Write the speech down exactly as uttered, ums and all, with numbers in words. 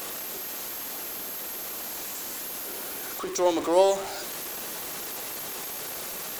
Quick draw McGraw.